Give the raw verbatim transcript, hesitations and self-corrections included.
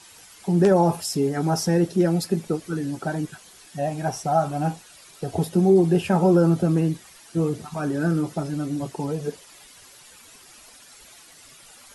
com The Office. É uma série que é um escritor, o cara é engraçado, né? Eu costumo deixar rolando também, tô trabalhando, fazendo alguma coisa.